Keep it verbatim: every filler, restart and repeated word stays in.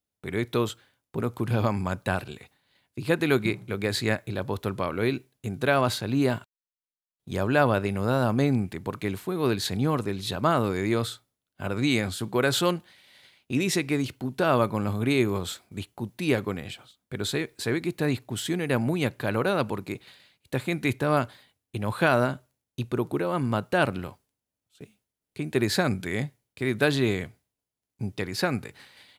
pero estos procuraban matarle. Fíjate lo que, lo que hacía el apóstol Pablo. Él entraba, salía y hablaba denodadamente, porque el fuego del Señor, del llamado de Dios, ardía en su corazón, y dice que disputaba con los griegos, discutía con ellos. Pero se, se ve que esta discusión era muy acalorada porque esta gente estaba enojada y procuraban matarlo. ¿Sí? Qué interesante, ¿eh? Qué detalle interesante.